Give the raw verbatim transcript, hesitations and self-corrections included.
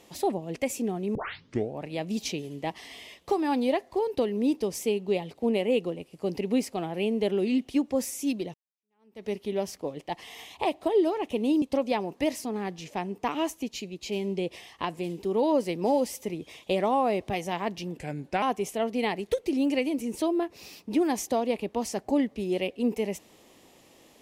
a sua volta è sinonimo di storia, vicenda. Come ogni racconto, il mito segue alcune regole che contribuiscono a renderlo il più possibile per chi lo ascolta. Ecco allora che nei troviamo personaggi fantastici, vicende avventurose, mostri, eroi, paesaggi incantati, straordinari, tutti gli ingredienti insomma di una storia che possa colpire, interessare